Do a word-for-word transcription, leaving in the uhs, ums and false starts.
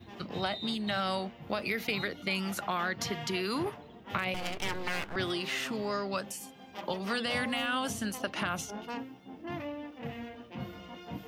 Let me know what your favorite things are to do. I am not really sure what's over there now since the past